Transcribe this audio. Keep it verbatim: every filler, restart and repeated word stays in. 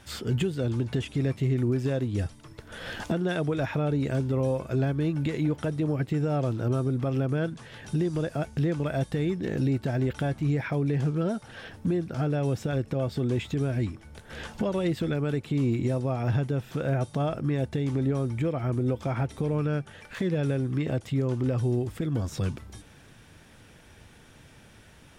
جزءا من تشكيلته الوزارية. النائب الأحراري أندرو لامينغ يقدم اعتذارا أمام البرلمان لامرأتين لتعليقاته حولهما من على وسائل التواصل الاجتماعي. والرئيس الأمريكي يضع هدف إعطاء مئتين مليون جرعة من لقاحات كورونا خلال المئة يوم له في المنصب.